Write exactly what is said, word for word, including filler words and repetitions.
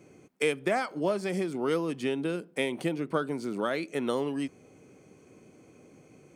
if that wasn't his real agenda and Kendrick Perkins is right, and the only reason